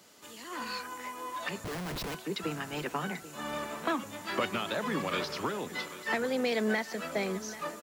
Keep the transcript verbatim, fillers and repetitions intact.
Yuck. I'd very much like you to be my maid of honor. Oh. But not everyone is thrilled. I really made a mess of things.